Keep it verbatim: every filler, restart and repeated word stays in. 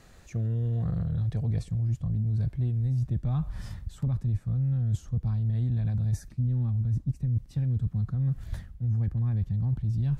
euh, interrogations ou juste envie de nous appeler, n'hésitez pas, soit par téléphone, soit par email à l'adresse client arobase x t m tiret moto point com. On vous répondra avec un grand plaisir.